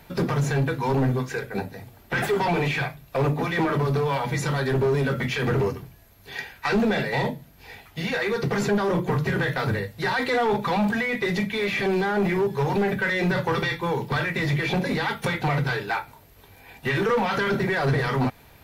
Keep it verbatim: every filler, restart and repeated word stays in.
ಹತ್ತು percent government ಹೋಗಿ ಸೇರ್ಕಣತ್ತೆ. ಪ್ರತಿಯೊಬ್ಬ ಮನುಷ್ಯ ಅವನು ಕೂಲಿ ಮಾಡಬಹುದು, ಆಫೀಸರ್ ಆಗಿರ್ಬೋದು, ಇಲ್ಲ ಭಿಕ್ಷೆ ಬಿಡ್ಬೋದು. ಅಂದ್ಮೇಲೆ ಈ ಐವತ್ತು ಪರ್ಸೆಂಟ್ ಅವ್ರಿಗೆ ಕೊಡ್ತಿರ್ಬೇಕಾದ್ರೆ ಯಾಕೆ ನಾವು ಕಂಪ್ಲೀಟ್ ಎಜುಕೇಶನ್ ನ ನೀವು ಗೌರ್ಮೆಂಟ್ ಕಡೆಯಿಂದ ಕೊಡಬೇಕು, ಕ್ವಾಲಿಟಿ ಎಜುಕೇಶನ್ ಅಂತ ಯಾಕೆ ಫೈಟ್ ಮಾಡ್ತಾ ಇಲ್ಲ? ಎಲ್ಲರೂ ಮಾತಾಡ್ತೀವಿ, ಆದ್ರೆ ಯಾರು